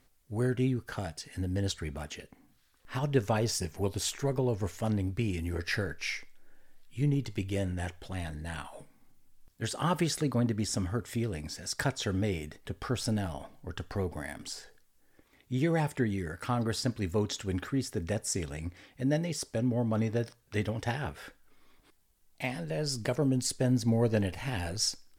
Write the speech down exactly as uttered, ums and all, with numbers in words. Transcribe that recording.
Where do you cut in the ministry budget? How divisive will the struggle over funding be in your church? You need to begin that plan now. There's obviously going to be some hurt feelings as cuts are made to personnel or to programs. Year after year, Congress simply votes to increase the debt ceiling, and then they spend more money that they don't have. And as government spends more than it has,